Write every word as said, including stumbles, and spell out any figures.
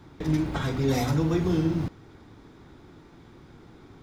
มึงตายไปแล้วนุ้ยมึง